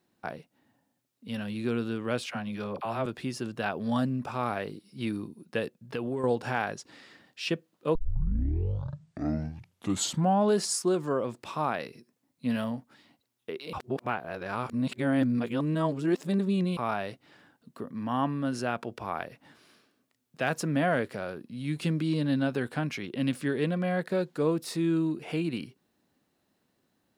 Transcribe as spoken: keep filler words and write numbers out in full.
pie. You know, you go to the restaurant, you go, I'll have a piece of that one pie you that the world has. Ship oh, the smallest sliver of pie, you know. Pie, Mama's apple pie. That's America. You can be in another country. And if you're in America, go to Haiti.